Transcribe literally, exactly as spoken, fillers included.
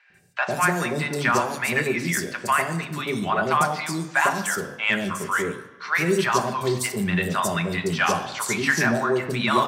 That's why LinkedIn Jobs made it easier to find people you want to talk to faster and for free. Create a job post in minutes on LinkedIn Jobs to reach your network and beyond.